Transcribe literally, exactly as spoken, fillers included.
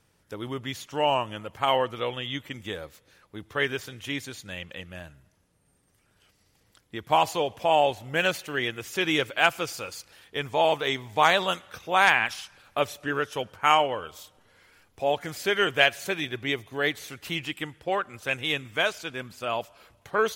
that we would be strong in the power that only you can give. We pray this in Jesus' name, amen. The Apostle Paul's ministry in the city of Ephesus involved a violent clash of spiritual powers. Paul considered that city to be of great strategic importance, and he invested himself personally